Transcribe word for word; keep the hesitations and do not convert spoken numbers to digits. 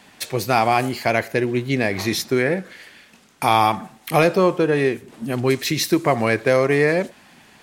Poznávání charakterů lidí neexistuje, a, ale to tedy je můj přístup a moje teorie.